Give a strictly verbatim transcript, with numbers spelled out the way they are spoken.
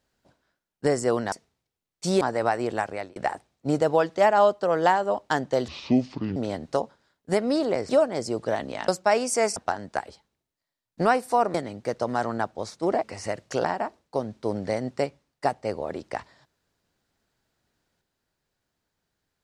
desde una tienda de evadir la realidad, ni de voltear a otro lado ante el sufrimiento de miles, millones de ucranianos. Los países en pantalla. No hay forma en que tomar una postura, hay que ser clara, contundente, categórica.